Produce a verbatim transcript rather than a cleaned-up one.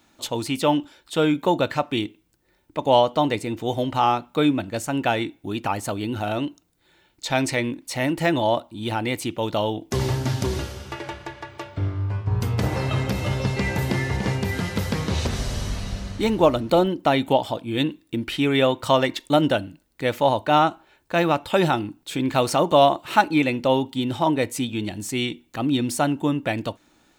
措施中最高嘅級別。不過當地政府恐怕居民嘅生計會大受影響。詳情請聽我以下呢一次報道。英國倫敦帝國學院 Imperial College London 嘅科學家計劃推行全球首個刻意令到健康嘅志願人士感染新冠病毒。